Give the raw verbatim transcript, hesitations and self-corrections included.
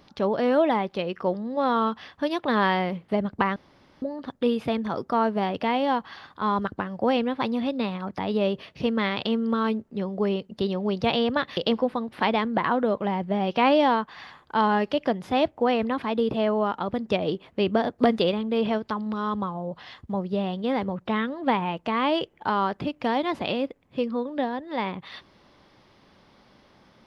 Chủ yếu là chị cũng, ơ, thứ nhất là về mặt bằng, muốn th đi xem thử coi về cái, ơ, ờ, mặt bằng của em nó phải như thế nào. Tại vì khi mà em, ơ, nhượng quyền chị nhượng quyền cho em á, thì em cũng phân phải đảm bảo được là về cái, ơ, ờ, cái concept của em nó phải đi theo, ơ, ở bên chị. Vì bên bên chị đang đi theo tông, ơ, màu màu vàng với lại màu trắng, và cái, ờ, thiết kế nó sẽ thiên hướng đến là